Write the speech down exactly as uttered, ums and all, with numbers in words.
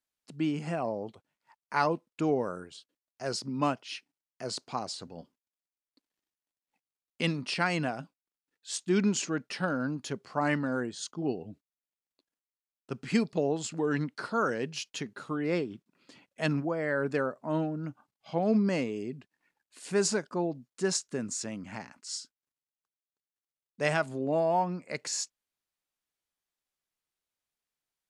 to be held outdoors as much as possible. In China, students returned to primary school. The pupils were encouraged to create and wear their own homemade physical distancing hats. They have long extended